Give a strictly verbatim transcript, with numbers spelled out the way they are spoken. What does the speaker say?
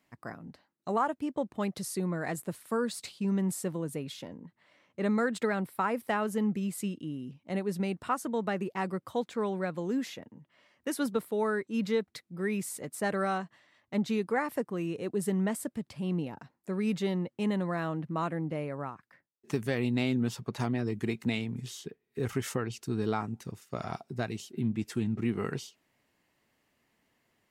background. A lot of people point to Sumer as the first human civilization. It emerged around five thousand B C E, and it was made possible by the agricultural revolution. This was before Egypt, Greece, et cetera, and geographically it was in Mesopotamia, the region in and around modern-day Iraq. The very name Mesopotamia, the Greek name, is it refers to the land of uh, that is in between rivers.